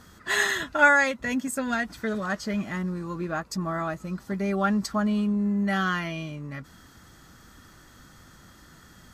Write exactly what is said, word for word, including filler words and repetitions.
All right, thank you so much for watching, and we will be back tomorrow, I think, for day one twenty-nine.